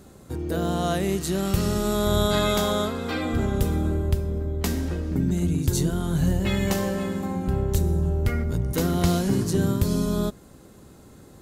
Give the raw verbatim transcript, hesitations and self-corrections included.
बताए जान मेरी जान है तू, बताए जान।